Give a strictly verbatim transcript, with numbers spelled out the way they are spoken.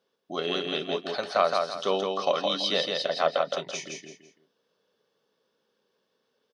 为美国堪萨斯州考利县辖下的镇区。